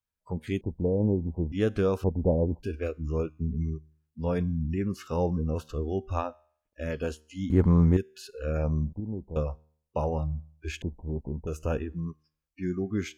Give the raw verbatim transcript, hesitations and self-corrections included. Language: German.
konkrete Pläne, wie viele Dörfer, die da errichtet werden sollten im neuen Lebensraum in Osteuropa, äh, dass die eben mit ähm, Demeter-Bauern bestückt wird und dass da eben biologisch